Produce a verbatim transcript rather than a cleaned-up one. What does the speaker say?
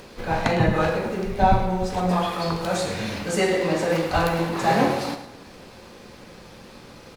Kā energoefektivitāte būs labāka un kas tas ietekmēs arī, arī cenu.